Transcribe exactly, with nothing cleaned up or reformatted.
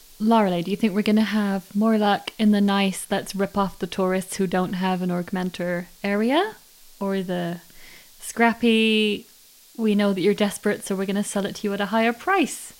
Lorelei, do you think we're going to have more luck in the nice, let's rip off the tourists who don't have an Augmenter area? Or the scrappy, we know that you're desperate, so we're going to sell it to you at a higher price